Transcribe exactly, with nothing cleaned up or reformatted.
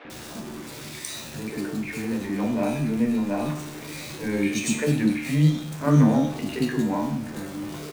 Donc, euh, comme tu vois, là, j'ai Lambda, le domaine Lambda. Euh, je suis prêt depuis un an et quelques mois. Donc, euh,